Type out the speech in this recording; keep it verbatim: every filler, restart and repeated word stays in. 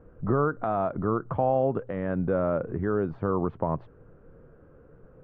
Gert, uh, Gert called, and uh, here is her response.